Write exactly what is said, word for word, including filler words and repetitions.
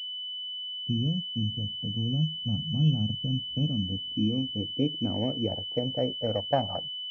Tio simplestegulas la mallarĝan sferon de tio de dek naŭ jarcentaj eŭropanoj.